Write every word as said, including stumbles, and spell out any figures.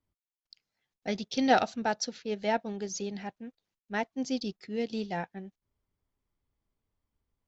Weil die Kinder offenbar zu viel Werbung gesehen hatten, malten sie die Kühe lila an.